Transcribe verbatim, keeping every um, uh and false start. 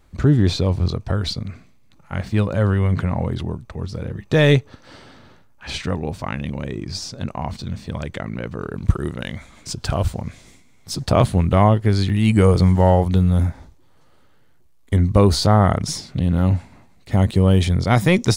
improve yourself as a person. I feel everyone can always work towards that every day. I struggle finding ways and often feel like I'm never improving. It's a tough one. It's a tough one, dog, because your ego is involved in the in both sides, you know, calculations. I think the